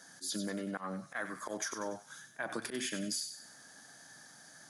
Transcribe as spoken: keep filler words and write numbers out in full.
in many non-agricultural applications.